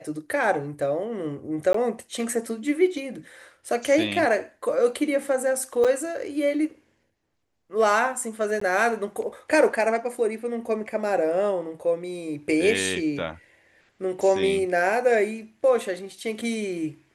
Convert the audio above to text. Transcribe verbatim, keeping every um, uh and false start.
tudo caro, então, então tinha que ser tudo dividido. Só que aí, Sim. cara, co- eu queria fazer as coisas e ele lá, sem fazer nada. Não co- Cara, o cara vai pra Floripa, não come camarão, não come peixe, Eita. não come Sim. nada. E, poxa, a gente tinha que.